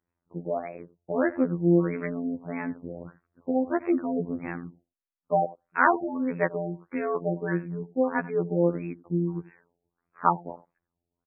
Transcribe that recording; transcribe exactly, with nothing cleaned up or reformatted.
boys, Rick was really, really thankful for touching hold with him, but I believe that those skills and abilities will have the ability to help us.